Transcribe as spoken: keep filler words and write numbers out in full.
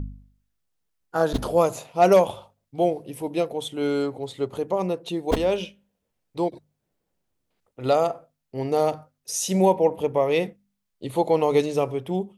Ah, j'ai trop hâte. Alors, bon, il faut bien qu'on se le, qu'on se le prépare, notre petit voyage. Donc là, on a six mois pour le préparer. Il faut qu'on organise un peu tout.